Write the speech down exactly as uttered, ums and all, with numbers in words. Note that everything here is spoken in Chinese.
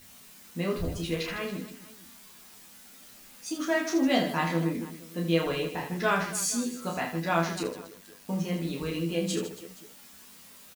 没有统计学差异。心衰住院的发生率分别为 百分之二十七 和 百分之二十九， 风险比为 零点九。